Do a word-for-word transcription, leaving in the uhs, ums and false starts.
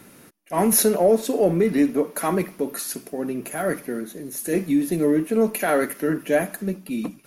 Johnson also omitted the comic book supporting characters, instead using original character Jack McGee.